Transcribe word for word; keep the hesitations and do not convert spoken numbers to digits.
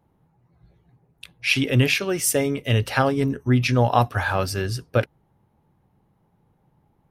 She initially sang in Italian regional opera houses but